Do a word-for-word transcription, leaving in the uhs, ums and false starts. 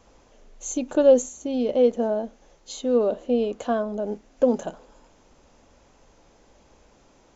Secrecy it sure he can't don't